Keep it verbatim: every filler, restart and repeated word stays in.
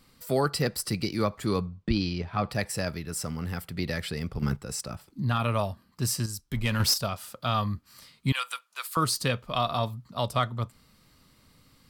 Four tips to get you up to a B. How tech savvy does someone have to be to actually implement this stuff? Not at all. This is beginner stuff. Um, you know, the, the first tip, uh, I'll I'll talk about